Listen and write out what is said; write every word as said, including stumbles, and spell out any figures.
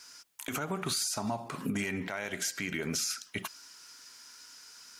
If I were to sum up the entire experience, it